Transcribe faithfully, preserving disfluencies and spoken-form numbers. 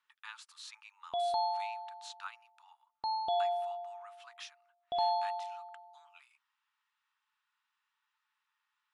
As the singing mouse waved its tiny paw, I forbore reflection, and looked only